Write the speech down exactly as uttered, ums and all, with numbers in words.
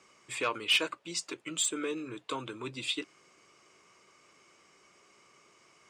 Fermer chaque piste une semaine le temps de modifier